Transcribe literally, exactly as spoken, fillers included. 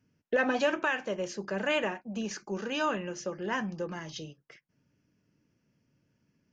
La mayor parte de su carrera discurrió en los Orlando Magic.